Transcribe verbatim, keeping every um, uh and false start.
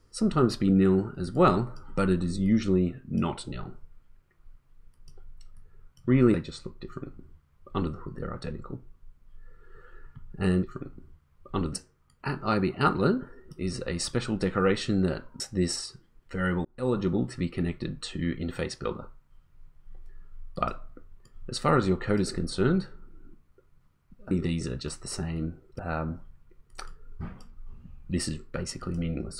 sometimes be nil as well, but it is usually not nil. Really, they just look different. Under the hood, they're identical. And under the at I B outlet is a special decoration that this variable eligible to be connected to Interface Builder. But as far as your code is concerned, these are just the same. Um, this is basically meaningless.